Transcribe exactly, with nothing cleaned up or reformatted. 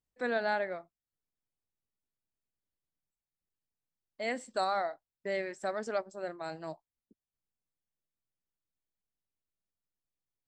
Pelo largo. Es Star, de Star versus la Fuerza del Mal, no.